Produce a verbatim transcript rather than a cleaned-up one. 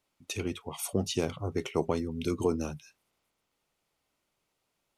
territoire frontière avec le royaume de Grenade.